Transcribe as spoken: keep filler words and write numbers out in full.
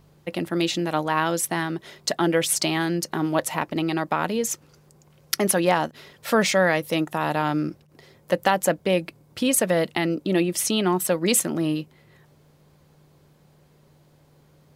like information that allows them to understand um, what's happening in our bodies. And so, yeah, for sure, I think that um, that that's a big piece of it. And, you know, you've seen also recently